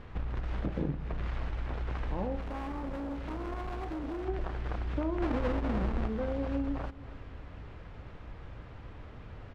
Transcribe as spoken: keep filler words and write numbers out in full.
Oh, Father, Father, show me my way.